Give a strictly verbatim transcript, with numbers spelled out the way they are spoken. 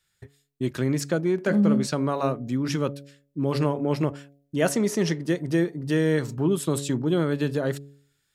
je klinická dieta, mm-hmm. ktorá by sa mala využívať možno, možno ja si myslím, že kde, kde, kde v budúcnosti budeme vedieť aj v